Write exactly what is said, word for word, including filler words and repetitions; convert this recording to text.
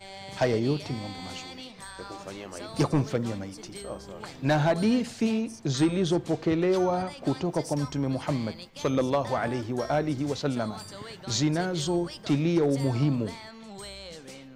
haya yote mambo mazuri ya kumfanyia maiti, ya kumfanyia maiti. Na hadithi zilizopokelewa kutoka kwa Mtume Muhammad sallallahu alayhi wa alihi wasallama zinazotilia umuhimu